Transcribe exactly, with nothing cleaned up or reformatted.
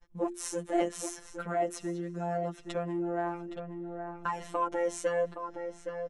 "What's this?" cried Svidrigailov, turning around. I thought I said,